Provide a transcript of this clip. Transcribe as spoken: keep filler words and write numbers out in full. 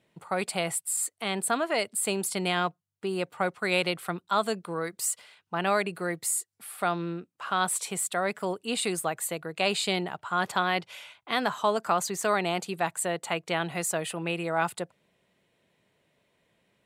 protests, and some of it seems to now be appropriated from other groups, minority groups from past historical issues like segregation, apartheid, and the Holocaust. We saw an anti-vaxxer take down her social media after